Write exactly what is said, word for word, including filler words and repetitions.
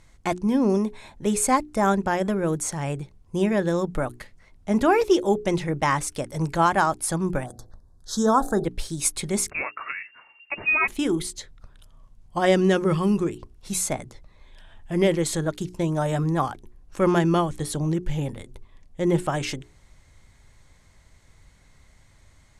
At noon, they sat down by the roadside near a little brook, and Dorothy opened her basket and got out some bread. She offered a piece to the scarecrow. He refused. "I am never hungry," he said, "and it is a lucky thing I am not, for my mouth is only painted, and if I should